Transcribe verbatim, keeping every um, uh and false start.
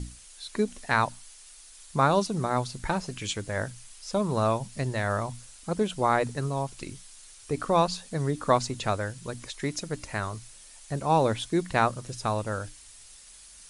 Scooped out. Miles and miles of passages are there, some low and narrow, others wide and lofty. They cross and recross each other like the streets of a town, and all are scooped out of the solid earth.